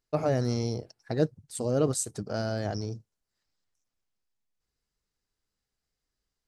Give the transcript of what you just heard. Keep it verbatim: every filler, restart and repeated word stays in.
صراحة يعني حاجات صغيرة بس بتبقى يعني